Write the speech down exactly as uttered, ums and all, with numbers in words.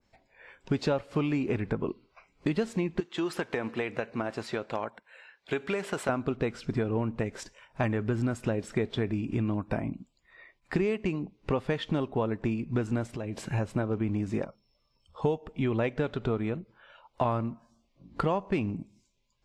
which are fully editable. You just need to choose a template that matches your thought, replace the sample text with your own text, and your business slides get ready in no time. Creating professional quality business slides has never been easier. Hope you liked our tutorial on cropping